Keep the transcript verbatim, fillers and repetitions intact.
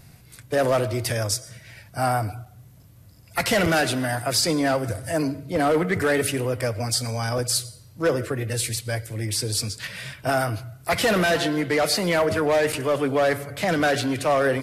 They have a lot of details. Um, I can't imagine, Mayor. I've seen you out with it. And, you know, it would be great if you'd look up once in a while. It's really pretty disrespectful to your citizens. Um, I can't imagine you be, I've seen you out with your wife, your lovely wife. I can't imagine you tolerating